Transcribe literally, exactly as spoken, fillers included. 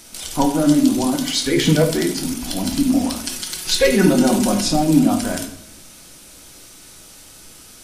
Programming to watch, station updates, and plenty more. Stay in the know by signing up at